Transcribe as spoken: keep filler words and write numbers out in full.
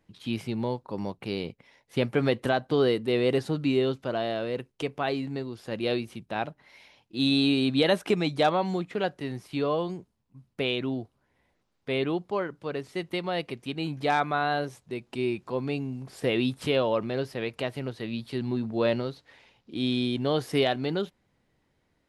muchísimo, como que siempre me trato de, de ver esos videos para ver qué país me gustaría visitar. Y vieras que me llama mucho la atención Perú. Perú por, por ese tema de que tienen llamas, de que comen ceviche, o al menos se ve que hacen los ceviches muy buenos. Y no sé, al menos